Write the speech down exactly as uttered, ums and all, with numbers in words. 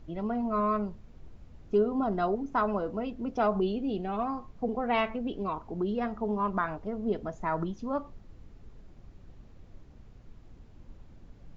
thì nó mới ngon, chứ mà nấu xong rồi mới mới cho bí thì nó không có ra cái vị ngọt của bí, ăn không ngon bằng cái việc mà xào bí trước.